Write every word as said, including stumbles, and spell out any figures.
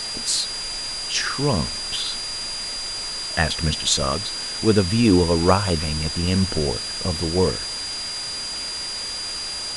It's trumps?" asked Mister Suggs, with a view of arriving at the import of the word.